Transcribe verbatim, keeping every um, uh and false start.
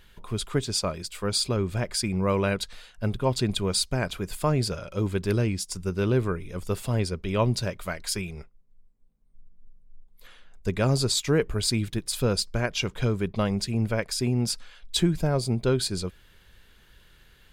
was criticised for a slow vaccine rollout and got into a spat with Pfizer over delays to the delivery of the Pfizer-BioNTech vaccine. The Gaza Strip received its first batch of COVID nineteen vaccines, two thousand doses of